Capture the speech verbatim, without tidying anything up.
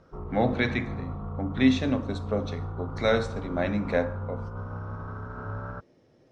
More critically, completion of this project will close the remaining gap of